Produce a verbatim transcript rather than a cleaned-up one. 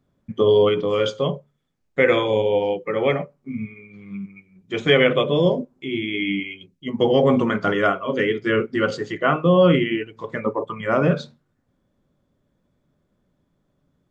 y todo esto. Pero, pero bueno, mm, yo estoy abierto a todo y, y un poco con tu mentalidad, ¿no? De ir di- diversificando, ir cogiendo oportunidades.